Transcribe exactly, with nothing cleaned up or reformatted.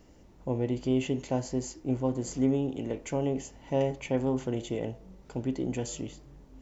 while mediation classes involve the slimming electronics hair travel furniture and computer industries